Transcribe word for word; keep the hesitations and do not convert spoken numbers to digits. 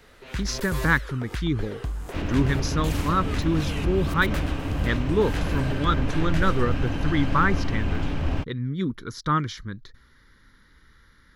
He stepped back from the keyhole, drew himself up to his full height, and looked from one to another of the three bystanders in mute astonishment.